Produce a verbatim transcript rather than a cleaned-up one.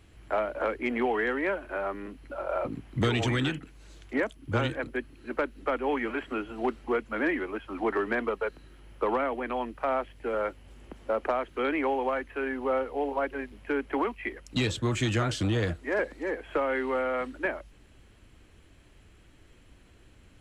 uh, uh, in your area. Um, uh, Burnie to Wynyard? Yep, uh, but, but but all your listeners would, would, many of your listeners would remember that the rail went on past uh, uh, past Burnie all the way to uh, all the way to, to, to Wiltshire. Yes, Wiltshire Junction. Yeah. Yeah, yeah. So um, now,